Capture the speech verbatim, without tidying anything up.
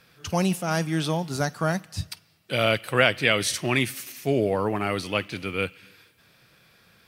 twenty-five years old, is that correct? Uh, correct, yeah. I was twenty-four when I was elected to the